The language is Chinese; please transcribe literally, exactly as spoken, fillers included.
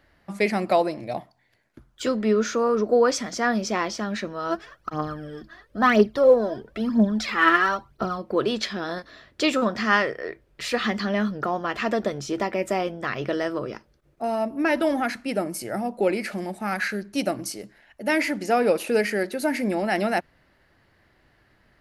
非常高的饮料。就比如说，如果我想象一下，像什么，嗯，脉动、冰红茶、呃，果粒橙这种，它呃是含糖量很高吗？它的等级大概在哪一个 level 呀？呃，脉动的话是 B 等级，然后果粒橙的话是 D 等级。但是比较有趣的是，就算是牛奶，牛奶